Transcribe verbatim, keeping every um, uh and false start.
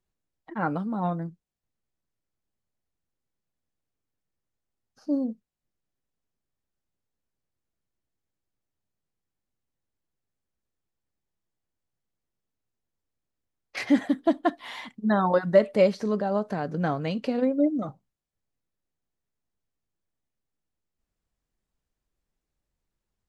Ah, normal, né? Sim. Não, eu detesto lugar lotado. Não, nem quero ir mesmo, não.